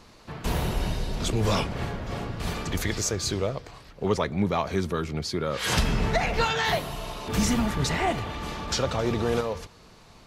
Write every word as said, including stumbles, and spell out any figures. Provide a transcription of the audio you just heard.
Let's move out. Did he forget to say suit up? Or was like move out his version of suit up? He's in over his head. Should I call you the Green Elf?